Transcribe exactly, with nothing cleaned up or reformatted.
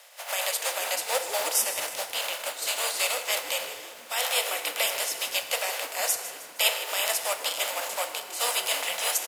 minus two minus four over seven, fourteen into zero, zero and ten. While we are multiplying this, we get the value as ten minus forty and one hundred forty. So we can reduce